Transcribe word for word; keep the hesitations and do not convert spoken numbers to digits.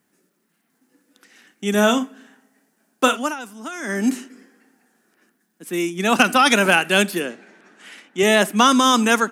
You know? But what I've learned, see, you know what I'm talking about, don't you? Yes, my mom never